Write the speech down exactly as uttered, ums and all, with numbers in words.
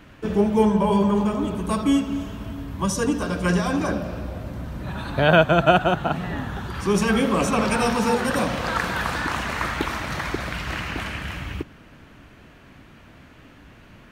Kongkong bawah undang-undang ni, tetapi masa ni tak ada kerajaan kan. So saya bebas lah nak kata apa saya nak kata.